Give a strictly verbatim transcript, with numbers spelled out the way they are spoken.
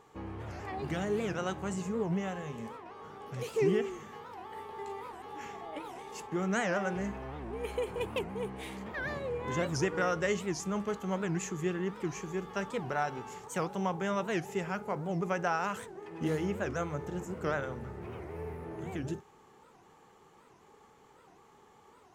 Galera, ela quase viu o Homem-Aranha. Aqui. Espionar ela, né? Eu já avisei pra ela dez vezes, não pode tomar banho no chuveiro ali, porque o chuveiro tá quebrado. Se ela tomar banho, ela vai ferrar com a bomba, vai dar ar. E aí vai dar uma treta do caramba. Não acredito.